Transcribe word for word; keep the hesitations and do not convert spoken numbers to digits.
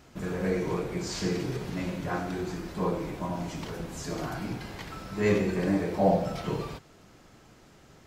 delle regole che segue negli altri settori economici tradizionali, deve tenere conto